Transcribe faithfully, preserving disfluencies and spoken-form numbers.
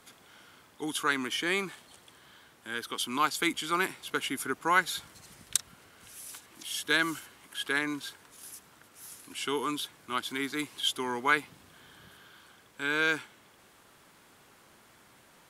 all-terrain machine. Uh, it's got some nice features on it, especially for the price. Its stem extends and shortens, nice and easy to store away. Uh,